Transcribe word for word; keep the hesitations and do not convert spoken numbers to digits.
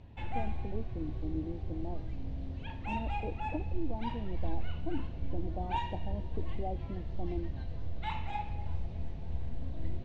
term solutions when you need them most. And it, it got me wondering about punks and about the whole situation of someone